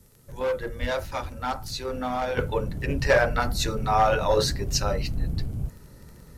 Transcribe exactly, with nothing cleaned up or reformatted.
Er wurde mehrfach national und international ausgezeichnet.